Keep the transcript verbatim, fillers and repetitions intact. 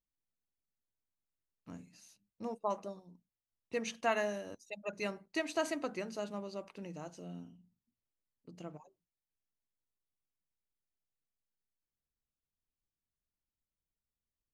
É isso. Não faltam. Temos que estar eh, sempre atentos. Temos que estar sempre atentos às novas oportunidades ah, do trabalho.